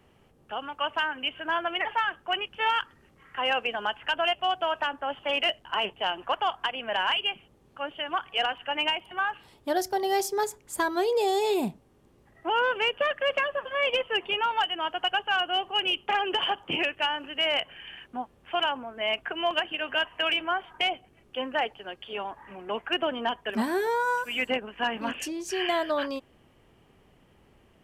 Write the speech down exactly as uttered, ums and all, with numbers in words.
ともこさん、リスナーの皆さん、こんにちは。火曜日の街角レポートを担当している愛ちゃんこと有村愛です。今週もよろしくお願いします。よろしくお願いします。寒いね。もうめちゃくちゃ寒いです。昨日までの暖かさはどこに行ったんだっていう感じで、もう空もね、雲が広がっておりまして、現在地の気温もうろくどになっております。冬でございます。いちじなのに